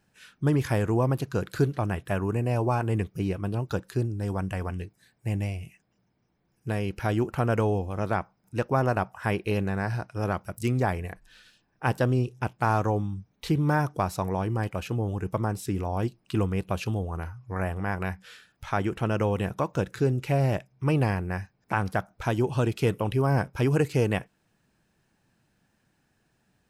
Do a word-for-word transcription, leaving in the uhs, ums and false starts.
ไม่มีใครรู้ว่ามันจะเกิดขึ้นตอนไหนแต่รู้แน่ๆว่าในหนึ่งปีมันต้องเกิดขึ้นในวันใดวันหนึ่งแน่ๆในพายุทอร์นาโดระดับเรียกว่าระดับไฮเอ็นด์นะนะระดับแบบยิ่งใหญ่เนี่ยอาจจะมีอัตราลมที่มากกว่าสองร้อยไมล์ต่อชั่วโมงหรือประมาณสี่ร้อยกิโลเมตรต่อชั่วโมงนะแรงมากนะพายุทอร์นาโดเนี่ยก็เกิดขึ้นแค่ไม่นานนะต่างจากพายุเฮอริเคนตรงที่ว่าพายุเฮอริเคนเนี่ย